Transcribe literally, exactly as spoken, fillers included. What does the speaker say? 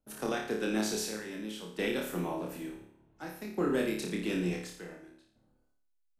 I've collected the necessary initial data from all of you. I think we're ready to begin the experiment.